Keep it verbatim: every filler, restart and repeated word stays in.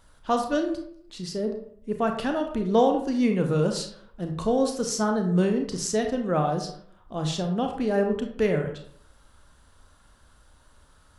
"Husband," she said, "if I cannot be Lord of the universe and cause the sun and moon to set and rise, I shall not be able to bear it."